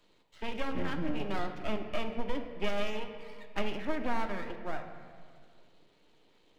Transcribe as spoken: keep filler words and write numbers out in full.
They don't happen enough, and, and to this day, I mean, her daughter is what,